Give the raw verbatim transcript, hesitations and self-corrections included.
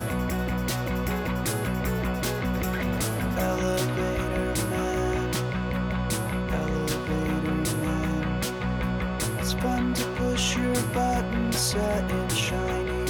Elevator man, elevator man. It's fun to push your buttons set in shiny